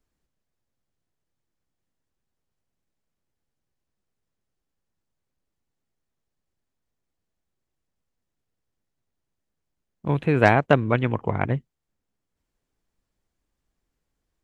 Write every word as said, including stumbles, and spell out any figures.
Ô, thế giá tầm bao nhiêu một quả đấy?